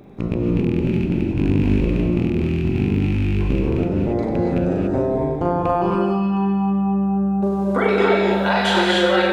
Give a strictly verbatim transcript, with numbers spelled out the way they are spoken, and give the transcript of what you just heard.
Pretty good. Actually, you're like